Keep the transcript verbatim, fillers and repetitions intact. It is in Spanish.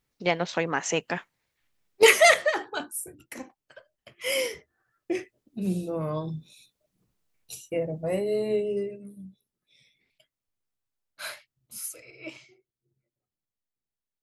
Ya no soy más seca. Más seca. No. Quiero ver. No sé.